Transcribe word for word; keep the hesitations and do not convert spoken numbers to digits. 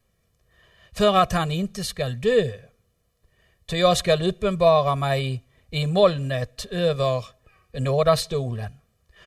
för att han inte skall dö. Ty jag skall uppenbara mig i molnet över nådastolen.